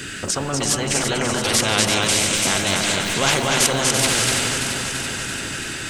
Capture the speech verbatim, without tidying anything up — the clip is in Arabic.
تصمم ازاي في خلال نصف ساعة دي؟ يعني واحد مثلا